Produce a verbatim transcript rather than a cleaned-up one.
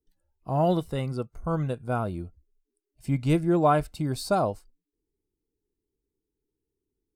all the things of permanent value. If you give your life to yourself,